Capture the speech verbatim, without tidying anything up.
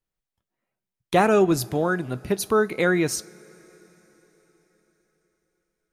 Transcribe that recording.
Gatto was born in the Pittsburgh area.